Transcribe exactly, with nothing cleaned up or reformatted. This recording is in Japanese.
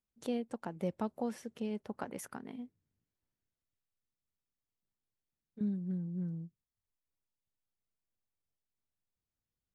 系とかデパコス系とかですかね。うんうんうん。